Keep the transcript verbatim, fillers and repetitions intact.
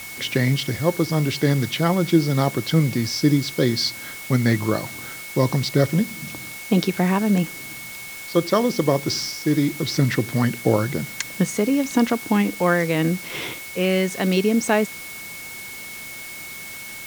Exchange to help us understand the challenges and opportunities cities face when they grow. Welcome, Stephanie. Thank you for having me. So tell us about the city of Central Point, Oregon. The city of Central Point, Oregon is a medium-sized